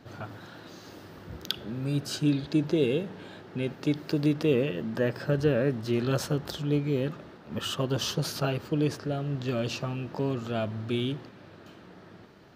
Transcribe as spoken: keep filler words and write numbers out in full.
মিছিলটিতে নেতৃত্ব দিতে দেখা যায় জেলা ছাত্রলীগের সদস্য সাইফুল ইসলাম, জয়শঙ্কর, রাব্বি,